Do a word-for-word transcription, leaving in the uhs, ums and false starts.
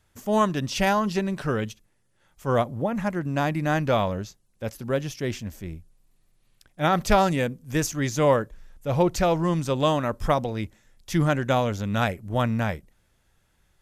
informed and challenged and encouraged for uh, one hundred ninety-nine dollars. That's the registration fee. And I'm telling you, this resort, the hotel rooms alone are probably two hundred dollars a night, one night.